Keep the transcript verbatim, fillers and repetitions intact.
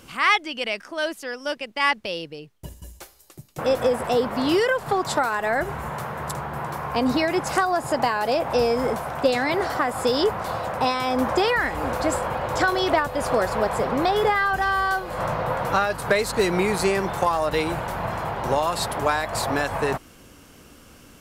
Had to get a closer look at that baby. It is a beautiful trotter. And here to tell us about it is Darren Hussey. And Darren, just tell me about this horse. What's it made out of? Uh, it's basically a museum quality, lost wax method.